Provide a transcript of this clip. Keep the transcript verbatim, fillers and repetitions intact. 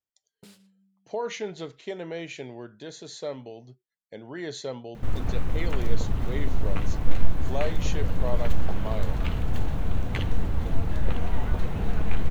Portions of Kinemation were disassembled and reassembled into Alias Wavefront's flagship product, Maya.